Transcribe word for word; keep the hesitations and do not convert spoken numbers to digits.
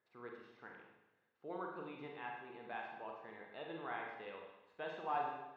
to Rich's training. Former collegiate athlete and basketball trainer Evan Ragsdale specializes